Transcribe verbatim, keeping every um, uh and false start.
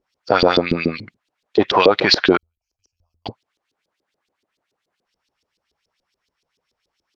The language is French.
Euh, et toi, qu'est-ce que